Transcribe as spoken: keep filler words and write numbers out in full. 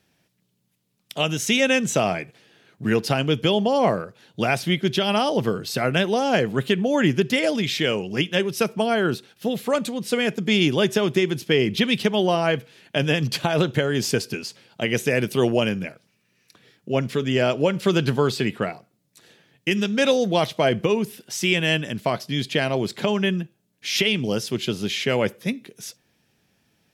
On the C N N side, Real Time with Bill Maher, Last Week with John Oliver, Saturday Night Live, Rick and Morty, The Daily Show, Late Night with Seth Meyers, Full Frontal with Samantha Bee, Lights Out with David Spade, Jimmy Kimmel Live, and then Tyler Perry's Sisters. I guess they had to throw one in there. One for the uh, one for the diversity crowd. In the middle, watched by both C N N and Fox News Channel, was Conan, Shameless, which is a show I think